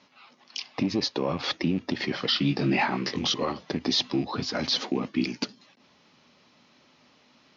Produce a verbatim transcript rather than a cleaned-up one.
Dieses Dorf diente für verschiedene Handlungsorte des Buches als Vorbild.